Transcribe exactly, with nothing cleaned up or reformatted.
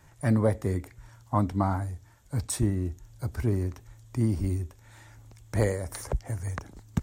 enwedig, ond mae y tŷ y pryd dihyd peth hefyd.